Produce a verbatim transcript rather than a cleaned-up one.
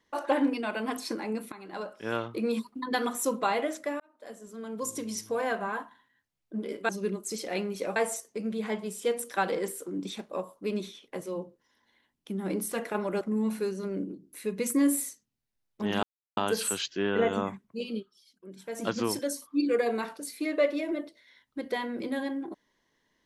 Doch dann, genau, dann hat es schon angefangen. Aber Ja. irgendwie hat man dann noch so beides gehabt. Also so man wusste, wie es vorher war. Und äh, so benutze ich eigentlich auch. Ich weiß irgendwie halt, wie es jetzt gerade ist. Und ich habe auch wenig, also genau, Instagram oder nur für so ein, für Business und Ja, habe ich das verstehe, relativ ja. wenig. Und ich weiß nicht, nutzt du Also, das viel oder macht das viel bei dir mit, mit deinem Inneren?